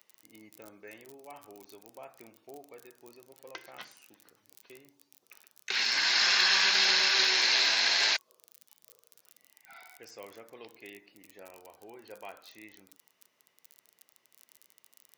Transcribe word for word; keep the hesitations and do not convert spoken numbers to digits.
e também o arroz. Eu vou bater um pouco, aí depois eu vou colocar açúcar, ok? Pessoal, já coloquei aqui já o arroz, já bati junto